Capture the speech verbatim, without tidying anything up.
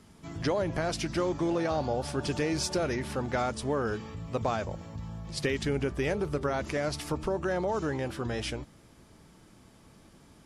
Join Pastor Joe Guglielmo for today's study from God's Word, the Bible. Stay tuned at the end of the broadcast for program ordering information.